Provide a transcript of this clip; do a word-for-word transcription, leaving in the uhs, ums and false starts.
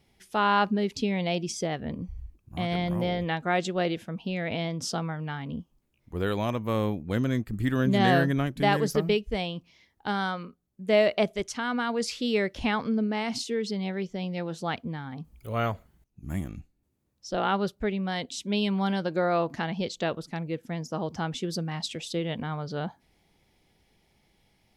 Five, moved here in eighty-seven. Rock and and then I graduated from here in summer of ninety. Were there a lot of uh, women in computer engineering no, in nineteen eighty-five? That was the big thing. Um, there, at the time I was here, counting the masters and everything, there was like nine. Wow. Man. So I was pretty much, me and one other girl kind of hitched up, was kind of good friends the whole time. She was a master's student and I was a